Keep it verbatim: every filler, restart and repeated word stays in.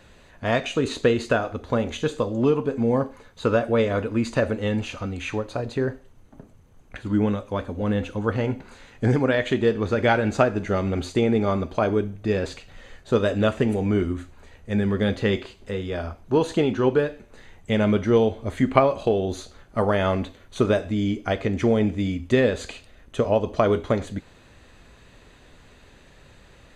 I actually spaced out the planks just a little bit more, so that way I would at least have an inch on these short sides here, because we want a, like a one inch overhang. And then what I actually did was I got inside the drum and I'm standing on the plywood disc so that nothing will move. And then we're going to take a uh, little skinny drill bit and I'm going to drill a few pilot holes around so that the I can join the disc to all the plywood planks.